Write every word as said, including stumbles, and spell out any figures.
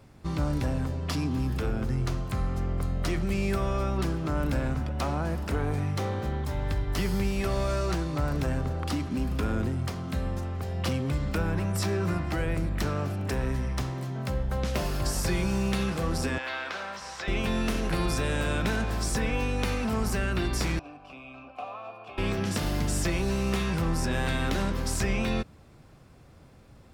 My lamp, keep me burning. Give me oil in my lamp, I pray. Give me oil in my lamp, keep me burning. Keep me burning till the break of day. Sing Hosanna, sing Hosanna, sing Hosanna to the King of Kings. Sing Hosanna, sing